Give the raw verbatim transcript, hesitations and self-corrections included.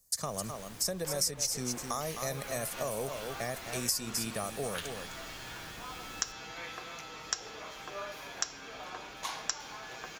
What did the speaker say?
column, send a message to info at a c b dot org.